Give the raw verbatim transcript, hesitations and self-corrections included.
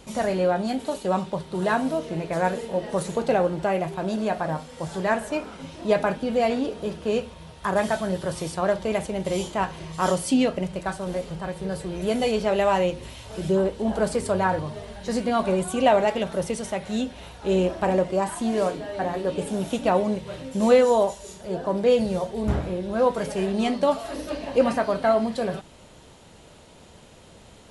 Este relevamiento se van postulando, tiene que haber, por supuesto, la voluntad de la familia para postularse, y a partir de ahí es que arranca con el proceso. Ahora ustedes le hacían entrevista a Rocío, que en este caso donde está recibiendo su vivienda, y ella hablaba de, de un proceso largo. Yo sí tengo que decir, la verdad, que los procesos aquí, eh, para lo que ha sido, para lo que significa un nuevo eh, convenio, un eh, nuevo procedimiento, hemos acortado mucho los